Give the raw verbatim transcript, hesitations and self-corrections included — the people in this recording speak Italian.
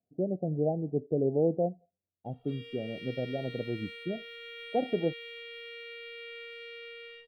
Sono San Giovanni col televoto, attenzione, ne parliamo tra pochissimo. Quarto posto